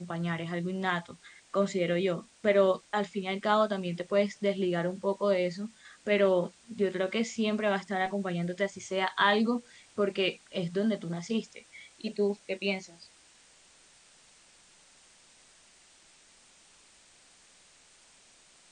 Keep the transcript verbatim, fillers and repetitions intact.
acompañar, es algo innato, considero yo. Pero al fin y al cabo también te puedes desligar un poco de eso, pero yo creo que siempre va a estar acompañándote así sea algo, porque es donde tú naciste. ¿Y tú qué piensas?